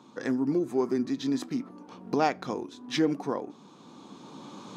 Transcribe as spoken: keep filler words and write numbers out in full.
and removal of indigenous people, black codes, Jim Crow.